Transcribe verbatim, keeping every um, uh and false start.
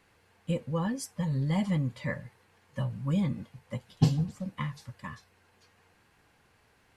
It was the Levanter, the wind that came from Africa.